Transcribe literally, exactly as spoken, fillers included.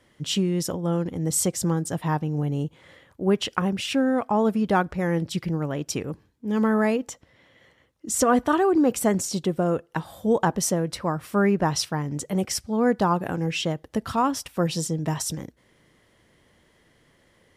choose alone in the six months of having Winnie, which I'm sure all of you dog parents, you can relate to. Am I right? So I thought it would make sense to devote a whole episode to our furry best friends and explore dog ownership, the cost versus investment.